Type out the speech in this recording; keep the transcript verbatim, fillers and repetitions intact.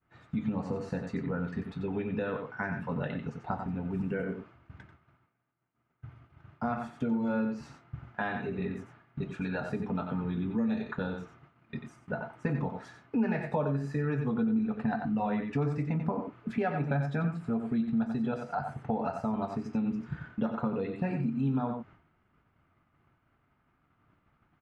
You can also set it relative to the window, and for that you just pass in the window afterwards, and it is literally that simple. Not going to really run it because it's that simple. In the next part of this series, we're going to be looking at live joystick input. If you have any questions, feel free to message us at support at sonar systems dot co dot U K. The email